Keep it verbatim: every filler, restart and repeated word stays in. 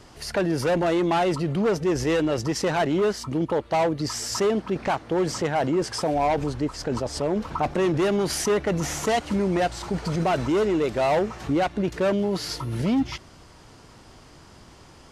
Fiscalizamos aí mais de duas dezenas de serrarias, de um total de cento e quatorze serrarias que são alvos de fiscalização. Apreendemos cerca de sete mil metros cúbicos de madeira ilegal e aplicamos vinte